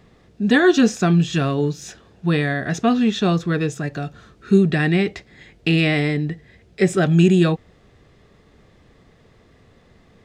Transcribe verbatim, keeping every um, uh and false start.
There are just some shows where, especially shows where there's like a whodunit and it's a mediocre